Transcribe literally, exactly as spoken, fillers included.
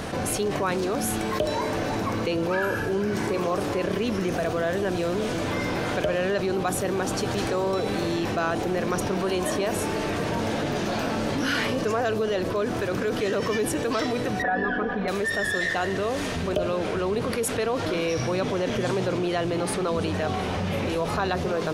cinco años. Tengo un temor terrible para volar el avión. Para volar el avión va a ser más chiquito y va a tener más turbulencias. He tomado algo de alcohol, pero creo que lo comencé a tomar muy temprano porque ya me está soltando. Bueno, lo, lo único que espero es que voy a poder quedarme dormida al menos una horita. Y ojalá que no haya